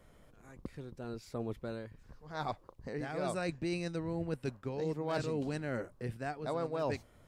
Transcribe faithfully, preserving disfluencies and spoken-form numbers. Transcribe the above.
I could have done it so much better. Wow. There you that go. was like being in the room with the gold medal winner. If that was that went well.